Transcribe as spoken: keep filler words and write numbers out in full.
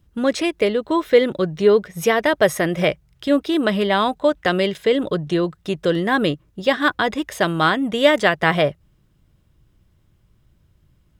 मुझे तेलुगु फ़िल्म उद्योग ज़्यादा पसंद है क्योंकि महिलाओं को तमिल फ़िल्म उद्योग की तुलना में यहाँ अधिक सम्मान दिया जाता है।